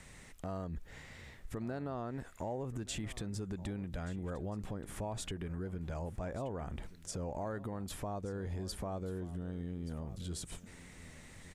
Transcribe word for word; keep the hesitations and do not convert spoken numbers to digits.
Um, from then on, all of the chieftains of the Dunedain were at one point fostered in Rivendell by Elrond. So Aragorn's father, his father, you know, just